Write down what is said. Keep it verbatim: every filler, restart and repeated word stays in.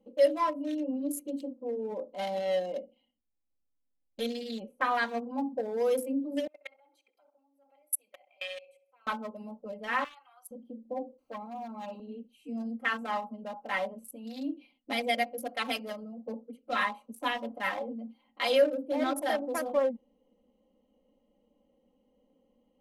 Eu já vi uns que, tipo, é, ele falava alguma coisa, inclusive era no TikTok uma desaparecida. É, tipo, falava alguma coisa, ah, nossa, que fofão. Aí tinha um casal vindo atrás, assim, mas era a pessoa carregando um corpo de plástico, sabe, atrás, né? Aí eu fiquei, É nossa, a muita pessoa. coisa.